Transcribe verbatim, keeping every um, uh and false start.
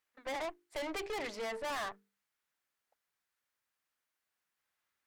Ve seni de göreceğiz ha.